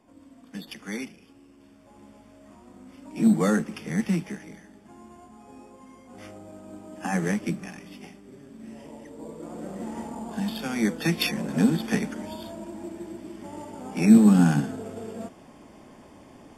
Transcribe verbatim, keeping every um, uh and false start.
Mister Grady, you were the caretaker here. I recognize you. I saw your picture in the newspapers. You, uh...